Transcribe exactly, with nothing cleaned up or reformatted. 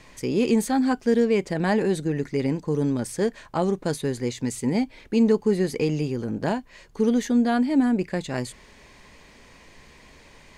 İnsan hakları ve temel özgürlüklerin korunması Avrupa Sözleşmesi'ni bin dokuz yüz elli yılında kuruluşundan hemen birkaç ay sonra